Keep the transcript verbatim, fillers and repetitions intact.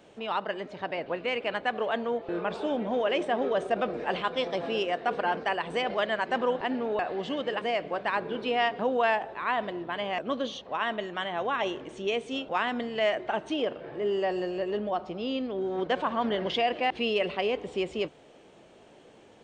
عبر الانتخابات، ولذلك نعتبر أنه المرسوم هو ليس هو السبب الحقيقي في الطفرة نتاع الأحزاب، وأن نعتبره أنه وجود الأحزاب وتعددها هو عامل معناها نضج وعامل معناها وعي سياسي وعامل تأثير للمواطنين ودفعهم للمشاركة في الحياة السياسية.